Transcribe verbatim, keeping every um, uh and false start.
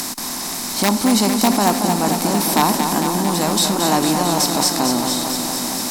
Hi ha un projecte per a convertir el far en un museu sobre la vida dels pescadors.